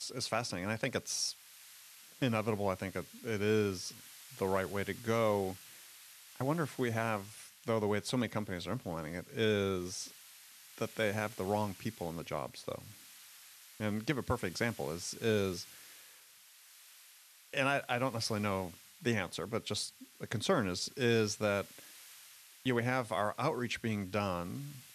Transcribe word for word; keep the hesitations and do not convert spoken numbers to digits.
is fascinating. And I think it's inevitable. I think it, it is the right way to go. I wonder if we have, though, the way that so many companies are implementing it is that they have the wrong people in the jobs, though. And give a perfect example is, is and I, I don't necessarily know the answer, but just a concern is, is that you know, we have our outreach being done